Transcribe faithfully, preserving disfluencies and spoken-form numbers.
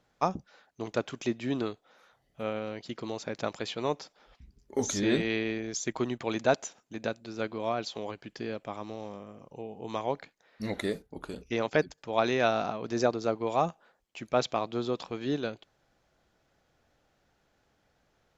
Ah, donc tu as toutes les dunes euh, qui commencent à être impressionnantes. Ok. C'est c'est connu pour les dattes. Les dattes de Zagora, elles sont réputées apparemment euh, au, au Maroc. Ok. Ok. Et en fait, pour aller à- au désert de Zagora, tu passes par deux autres villes.